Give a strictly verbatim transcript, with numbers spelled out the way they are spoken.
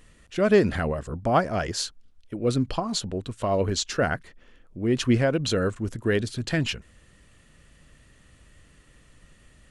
Shut in, however, by ice, it was impossible to follow his track, which we had observed with the greatest attention.